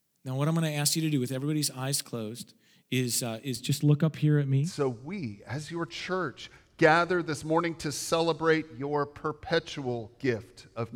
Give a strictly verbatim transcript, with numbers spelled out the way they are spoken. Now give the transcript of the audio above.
Now, what I'm going to ask you to do with everybody's eyes closed is, uh, is just look up here at me. So we, as your church, gather this morning to celebrate your perpetual gift of